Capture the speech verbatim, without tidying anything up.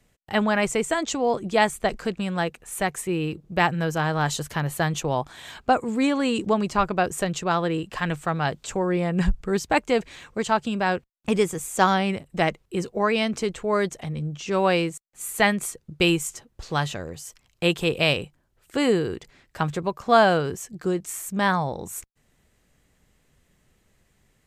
And when I say sensual, yes, that could mean like sexy, batting those eyelashes, kind of sensual. But really, when we talk about sensuality kind of from a Taurian perspective, we're talking about it is a sign that is oriented towards and enjoys sense-based pleasures, a k a food, comfortable clothes, good smells.